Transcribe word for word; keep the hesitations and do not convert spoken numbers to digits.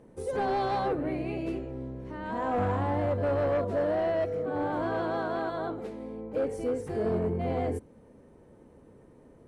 Story, how I've overcome. It's His goodness.